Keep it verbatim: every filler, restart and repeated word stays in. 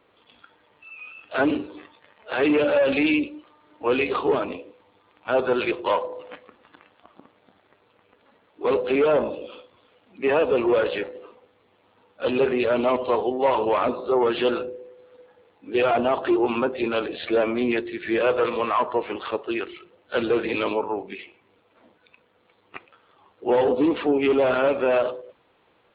أن هيأ لي ولإخواني هذا اللقاء والقيام بهذا الواجب الذي أناطه الله عز وجل بأعناق أمتنا الإسلامية في هذا المنعطف الخطير الذي نمر به. وأضيف إلى هذا